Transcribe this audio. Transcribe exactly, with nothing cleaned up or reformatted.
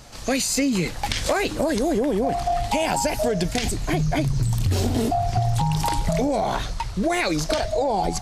I see you. Oi, oi, oi, oi, oi. How's that for a defensive? Hey, hey. Oh, wow, he's got it. Oh, he's